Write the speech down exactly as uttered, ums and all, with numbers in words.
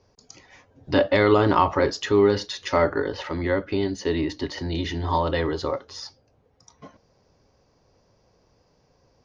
The airline operates tourist charters from European cities to Tunisian holiday resorts.